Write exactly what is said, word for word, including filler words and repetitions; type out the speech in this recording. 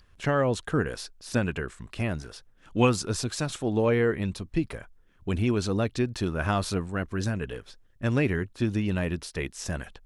Charles Curtis, senator from Kansas, was a successful lawyer in Topeka when he was elected to the House of Representatives and later to the United States Senate.